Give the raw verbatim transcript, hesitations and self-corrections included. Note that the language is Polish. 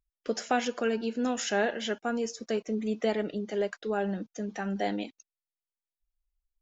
"Po twarzy kolegi wnoszę, że pan jest tutaj tym liderem intelektualnym w tym tandemie."